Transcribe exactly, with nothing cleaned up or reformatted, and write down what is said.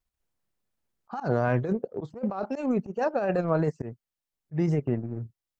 हाँ गार्डन उसमें बात नहीं हुई थी क्या गार्डन वाले से डीजे के लिए?